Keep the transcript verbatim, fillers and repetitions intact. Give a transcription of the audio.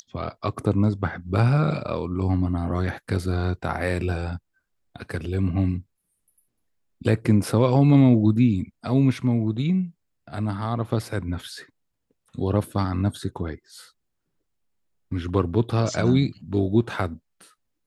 فاكتر ناس بحبها اقول لهم انا رايح كذا تعالى، اكلمهم. لكن سواء هم موجودين او مش موجودين، انا هعرف اسعد نفسي وارفع عن نفسي كويس. مش بربطها مثلا. قوي بوجود حد.